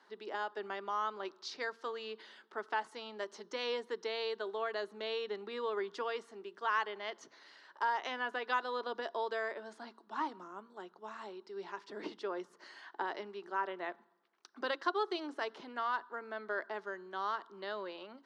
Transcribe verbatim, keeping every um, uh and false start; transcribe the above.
to be up, and my mom like cheerfully professing that today is the day the Lord has made and we will rejoice and be glad in it. Uh, and as I got a little bit older, it was like, why, Mom? Like, why do we have to rejoice uh, and be glad in it? But a couple of things I cannot remember ever not knowing